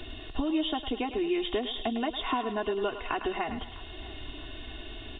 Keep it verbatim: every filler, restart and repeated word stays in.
Pull yourself together, Eustace, and let's have another look at the hand.